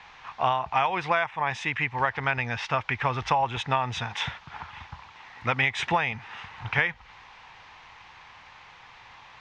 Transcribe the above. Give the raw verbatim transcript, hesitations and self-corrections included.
Uh, I always laugh when I see people recommending this stuff because it's all just nonsense. Let me explain, okay?